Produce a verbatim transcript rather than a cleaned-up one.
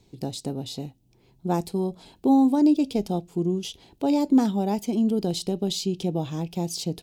داشته باشه و تو به عنوان یک کتاب فروش باید مهارت این رو داشته باشی که با هر کس چطور